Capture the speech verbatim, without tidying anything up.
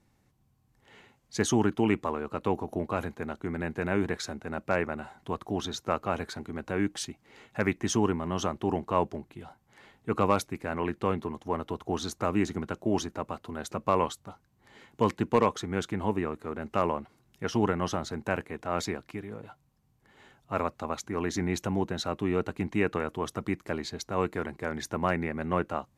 Se suuri tulipalo, joka toukokuun kahdeskymmenesyhdeksäs päivänä tuhatkuusisataakahdeksankymmentäyksi hävitti suurimman osan Turun kaupunkia, joka vastikään oli tointunut vuonna tuhatkuusisataaviisikymmentäkuusi tapahtuneesta palosta, poltti poroksi myöskin hovioikeuden talon ja suuren osan sen tärkeitä asiakirjoja. Arvattavasti olisi niistä muuten saatu joitakin tietoja tuosta pitkällisestä oikeudenkäynnistä Mainiemen Noita